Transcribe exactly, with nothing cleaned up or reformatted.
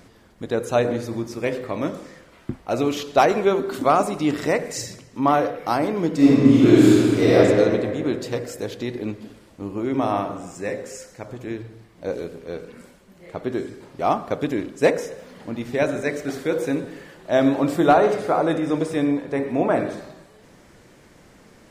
mit der Zeit nicht so gut zurechtkomme. Also steigen wir quasi direkt mal ein mit dem Bibelvers, also mit dem Bibeltext, der steht in Römer sechs, Kapitel, äh, äh, Kapitel, ja, Kapitel sechs und die Verse sechs bis vierzehn. Ähm, und vielleicht für alle, die so ein bisschen denken, Moment,